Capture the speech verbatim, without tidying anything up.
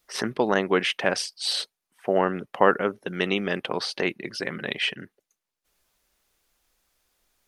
Simple language tests form part of the mini mental state examination.